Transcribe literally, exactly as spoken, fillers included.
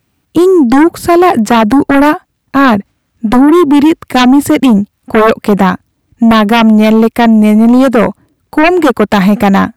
ᱤᱧ ᱫᱩᱠ ᱥᱟᱞᱟᱜ ᱡᱟᱹᱫᱩ ᱚᱲᱟᱜ ᱟᱨ ᱫᱷᱩᱲᱤ ᱵᱤᱨᱤᱫ ᱠᱟᱹᱢᱤ ᱥᱮᱫ ᱤᱧ ᱠᱚᱭᱚᱜ ᱠᱮᱫᱟ ᱾ ᱱᱟᱜᱟᱢ ᱧᱮᱞ ᱞᱮᱠᱟᱱ ᱧᱮᱧᱮᱞᱤᱭᱟᱹ ᱫᱚ ᱠᱚᱢ ᱜᱮᱠᱚ ᱛᱟᱦᱮᱸ ᱠᱟᱱᱟ ᱾